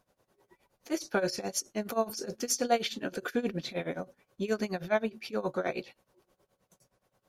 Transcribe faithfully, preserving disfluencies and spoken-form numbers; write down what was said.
This process involves a distillation of the crude material, yielding a very pure grade.